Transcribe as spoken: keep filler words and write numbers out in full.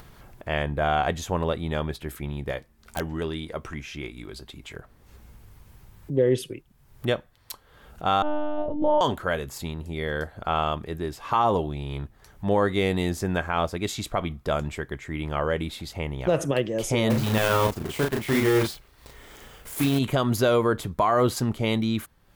And uh, I just want to let you know, Mister Feeney, that I really appreciate you as a teacher. Very sweet. Yep. Uh, long credit scene here. Um, it is Halloween. Morgan is in the house. I guess she's probably done trick-or-treating already. She's handing out That's my guess, candy yeah. now to the trick-or-treaters. Feeney comes over to borrow some candy